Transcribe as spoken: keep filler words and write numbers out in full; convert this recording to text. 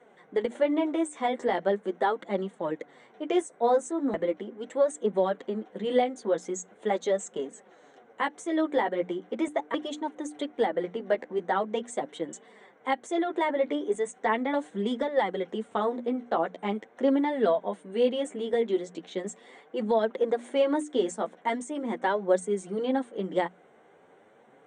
The defendant is held liable without any fault. It is also no liability which was evolved in Reliance versus Fletcher's case. Absolute liability. It is the application of the strict liability but without the exceptions. Absolute liability is a standard of legal liability found in tort and criminal law of various legal jurisdictions, evolved in the famous case of M C Mehta versus Union of India